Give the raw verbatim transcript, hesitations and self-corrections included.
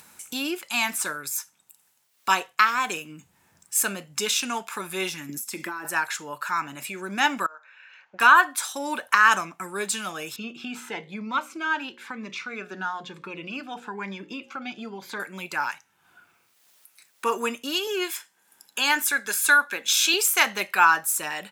Eve answers by adding some additional provisions to God's actual comment. If you remember, God told Adam originally, he, he said, you must not eat from the tree of the knowledge of good and evil, for when you eat from it, you will certainly die. But when Eve answered the serpent, she said that God said,